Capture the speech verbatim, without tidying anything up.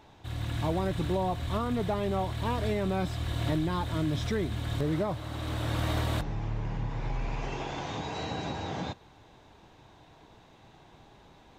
I want it to blow up on the dyno at A M S and not on the stream. Here we go.